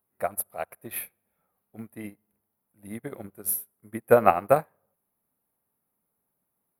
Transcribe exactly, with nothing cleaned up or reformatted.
ganz praktisch um die Liebe, um das Miteinander.